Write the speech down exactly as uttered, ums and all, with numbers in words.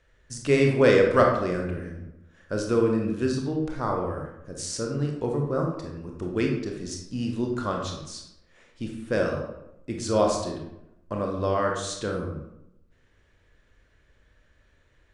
gave way abruptly under him, as though an invisible power had suddenly overwhelmed him with the weight of his evil conscience. He fell, exhausted, on a large stone.